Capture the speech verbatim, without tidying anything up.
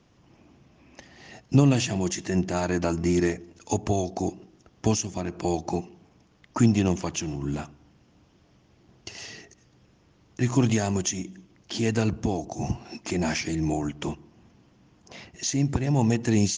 Non lasciamoci tentare dal dire ho poco, posso fare poco, quindi non faccio nulla. Ricordiamoci che è dal poco che nasce il molto. Se impariamo a mettere insieme